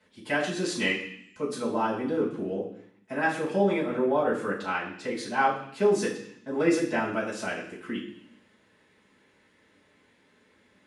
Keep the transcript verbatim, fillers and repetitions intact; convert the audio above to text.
He catches a snake, puts it alive into the pool, and after holding it underwater for a time, takes it out, kills it, and lays it down by the side of the creek.